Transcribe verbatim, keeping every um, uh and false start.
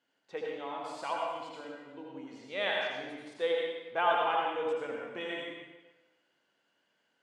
taking on Southeastern Louisiana. So Houston State, Valley Fighting Rouge's been a big